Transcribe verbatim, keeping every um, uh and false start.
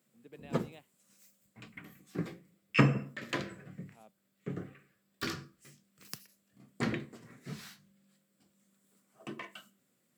มันจะเป็นแนวนี้ไงครับ